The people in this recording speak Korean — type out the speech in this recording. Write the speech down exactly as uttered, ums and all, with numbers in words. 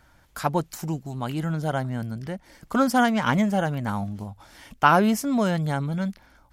갑옷 두르고 막 이러는 사람이었는데 그런 사람이 아닌 사람이 나온 거. 다윗은 뭐였냐면은